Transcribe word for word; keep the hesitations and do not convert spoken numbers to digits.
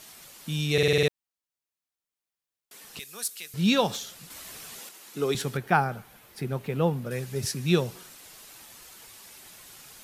Y eh, que no es que Dios lo hizo pecar, sino que el hombre decidió